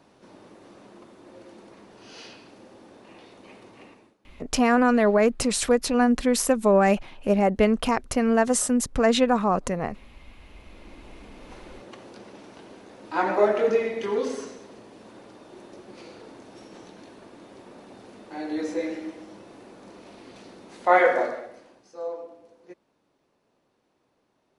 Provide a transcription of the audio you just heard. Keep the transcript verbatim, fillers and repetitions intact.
Town on their way to Switzerland through Savoy, it had been Captain Levison's pleasure to halt in it. I'm going to the tools, and using fireball.